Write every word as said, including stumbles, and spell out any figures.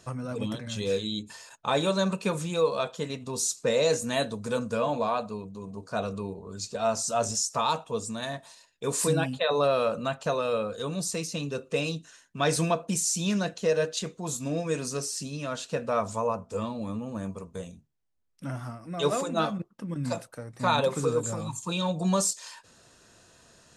Dorme Lagoa grande. Grande. Aí, aí eu lembro que eu vi o- aquele dos pés, né? Do grandão lá, do, do, do cara do. As, as estátuas, né? Eu fui Sim. naquela, naquela. Eu não sei se ainda tem, mas uma piscina que era tipo os números assim, eu acho que é da Valadão, eu não lembro bem. Aham. Não, Eu lá é um fui lugar na. muito ca- bonito, cara. Tem Cara, muita eu coisa fui, eu fui, eu legal. fui em algumas.